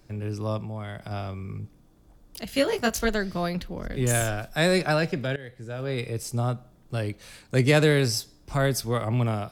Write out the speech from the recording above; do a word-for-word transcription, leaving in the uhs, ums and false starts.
and there's a lot more. Um, I feel like that's where they're going towards. Yeah, I like I like it better because that way it's not like like yeah, there's parts where I'm gonna